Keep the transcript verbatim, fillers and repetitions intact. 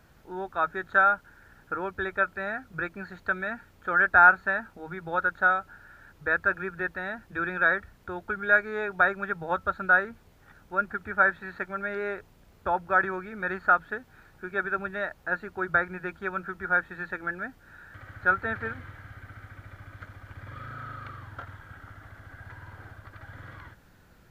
वो काफ़ी अच्छा रोल प्ले करते हैं ब्रेकिंग सिस्टम में। चौड़े टायर्स हैं वो भी बहुत अच्छा बेहतर ग्रिप देते हैं ड्यूरिंग राइड। तो कुल मिला के ये बाइक मुझे बहुत पसंद आई। One fifty five C C segment में ये टॉप गाड़ी होगी मेरे हिसाब से, क्योंकि अभी तक तो मुझे ऐसी कोई बाइक नहीं देखी है one fifty five C C segment में। चलते हैं फिर।